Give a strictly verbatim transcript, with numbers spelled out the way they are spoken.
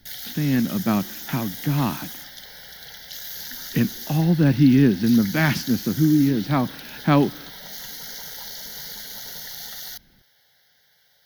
saying about how God, in all that he is, in the vastness of who he is, how, how